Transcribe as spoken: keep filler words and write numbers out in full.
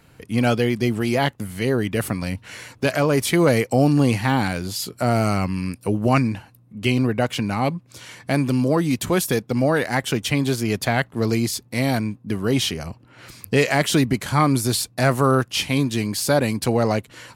You know, they, they react very differently. The L A two A only has um, one gain reduction knob, and the more you twist it, the more it actually changes the attack, release, and the ratio. It actually becomes this ever-changing setting to where, like,